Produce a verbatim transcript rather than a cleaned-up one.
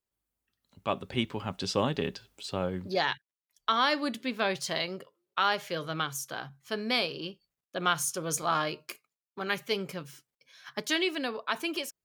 But the people have decided, so... Yeah. I would be voting, I feel, the Master. For me, the Master was like, when I think of... I don't even know... I think it's